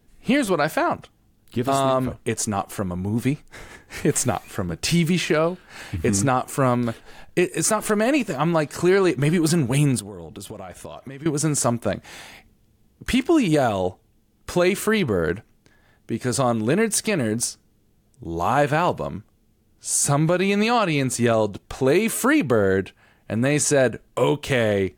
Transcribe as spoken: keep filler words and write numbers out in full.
Here's what I found. Give us um, the info. It's not from a movie. It's not from a T V show. Mm-hmm. It's not from it, it's not from anything. I'm like, clearly, maybe it was in Wayne's World is what I thought. Maybe it was in something. People yell, play Freebird, because on Lynyrd Skynyrd's live album, somebody in the audience yelled, play Freebird, and they said, okay,